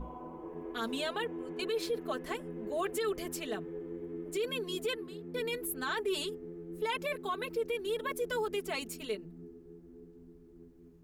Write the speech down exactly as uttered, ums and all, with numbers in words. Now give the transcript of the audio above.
আমি আমার প্রতিবেশীর কথায় গর্জে উঠেছিলাম, যিনি নিজের মেইনটেনেন্স না দিয়েই ফ্ল্যাটের কমিটিতে নির্বাচিত হতে চাইছিলেন।